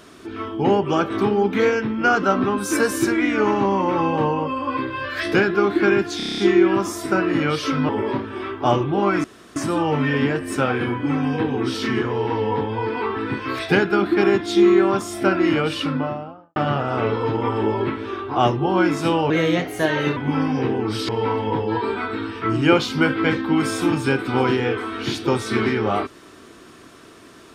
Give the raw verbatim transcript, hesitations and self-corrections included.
Oblak tuge nadamnom se svio, htedoh reći ostani još malo, al moj zov je jecaj ugušio. Htedoh reći ostani još malo, al moj zov je jecaj ugušio. Još me peku suze tvoje što si lila.